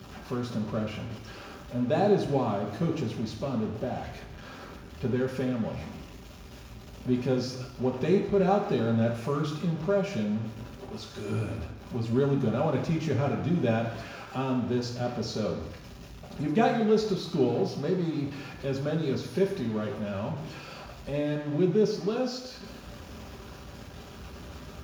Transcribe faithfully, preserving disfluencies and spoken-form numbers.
first impression. And that is why coaches responded back to their family. Because what they put out there in that first impression was good, was really good. I want to teach you how to do that on this episode. You've got your list of schools, maybe as many as fifty right now. And with this list,